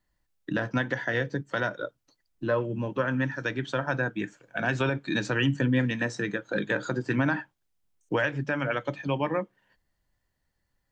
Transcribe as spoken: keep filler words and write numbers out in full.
اللي هتنجح حياتك. فلا لا، لو موضوع المنحة ده جه بصراحة ده بيفرق. أنا عايز أقول لك إن سبعين في المية من الناس اللي جا- جا- خدت المنح وعرفت تعمل علاقات حلوة بره،